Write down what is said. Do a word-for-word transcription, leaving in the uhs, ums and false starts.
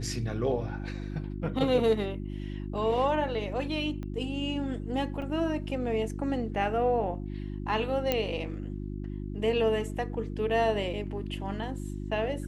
Sinaloa. Órale, oye, y, y me acuerdo de que me habías comentado algo de, de lo de esta cultura de buchonas, ¿sabes?